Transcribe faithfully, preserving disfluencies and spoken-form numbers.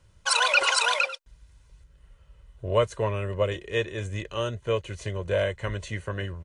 What's going on, everybody? It is the Unfiltered Single Dad coming to you from a